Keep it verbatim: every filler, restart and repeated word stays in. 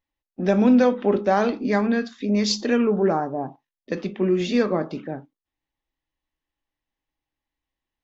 Damunt del portal hi ha una finestra lobulada, de tipologia gòtica.